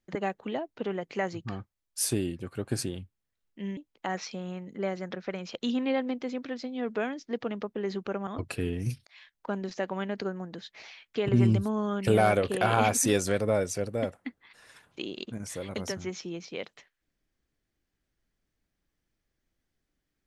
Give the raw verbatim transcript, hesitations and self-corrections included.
Drácula, pero la clásica. Ajá. Sí, yo creo que sí. Mm, hacen, le hacen referencia. Y generalmente siempre el señor Burns le ponen papeles súper mamón Ok. cuando está como en otros mundos, que él es el Mm, demonio, claro. Ah, que sí, es verdad, es verdad. sí. Tienes toda la razón. Entonces sí es cierto.